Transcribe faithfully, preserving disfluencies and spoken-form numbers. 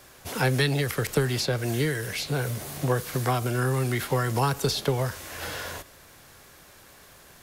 I've been here for thirty-seven years. I worked for Bob and Irwin before I bought the store.